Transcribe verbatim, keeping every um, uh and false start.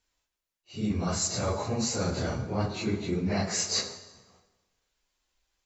He must tell Concerta what you do next.